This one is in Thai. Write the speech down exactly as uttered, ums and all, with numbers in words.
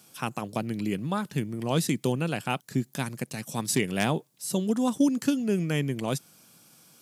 ค่าต่ำกว่าหนึ่งเหรียญมากถึงหนึ่งร้อยสี่ตัวนั่นแหละครับคือการกระจายความเสี่ยงแล้วสมมุติว่าหุ้นครึ่งนึงในหนึ่งร้อย